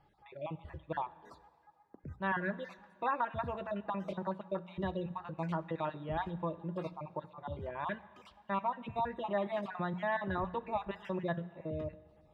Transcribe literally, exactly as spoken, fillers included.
kan juga. Nah, nanti setelah kalian masuk ke tentang perangkat seperti ini atau info tentang H P kalian, info info tentang kuota kalian, nah kalian tinggal cari aja yang namanya, nah untuk H P kemudian eh,